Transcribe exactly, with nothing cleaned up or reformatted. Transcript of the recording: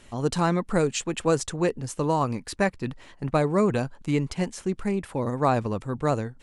While the time approached which was to witness the long-expected, and by Rhoda the intensely prayed-for arrival of her brother,